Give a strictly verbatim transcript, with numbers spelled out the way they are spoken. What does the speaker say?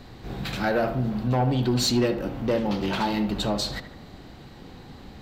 I don't, normally don't see that them on the high-end guitars.